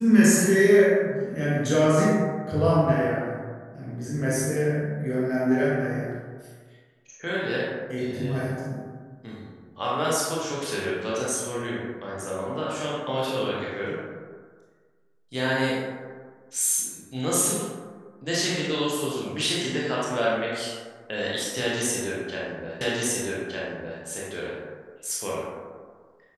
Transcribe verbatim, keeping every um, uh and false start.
mesleğe yani cazip kılan ne yani? Yani bizim mesleğe yönlendiren ne yani? Şöyle, Eğitim e, hayatında. hı hı. Abi ben sporu çok seviyorum. Zaten sporluyum aynı zamanda. Şu an amatör olarak yapıyorum. Yani s- nasıl, ne şekilde olursa olsun bir şekilde katkı vermek e, ihtiyacı hissediyorum kendimde. İhtiyacı hissediyorum kendimde sektöre, spora.